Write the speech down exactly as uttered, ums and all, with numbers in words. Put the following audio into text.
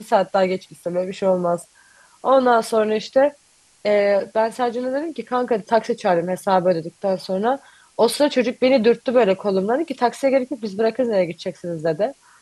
bir saat daha geç gitsem öyle bir şey olmaz. Ondan sonra işte e, ben Sercan'a dedim ki kanka hadi taksi çağırayım hesabı ödedikten sonra. O sıra çocuk beni dürttü böyle kolumdan. Dedi ki taksiye gerek yok biz bırakırız nereye gideceksiniz dedi.